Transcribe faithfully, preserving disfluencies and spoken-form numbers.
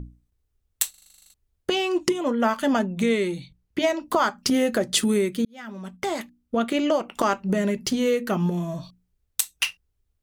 Ping tin uloke mage. Pien kot tie ka chwe ki yamo matek. Waki lot kot bene tie ka mo.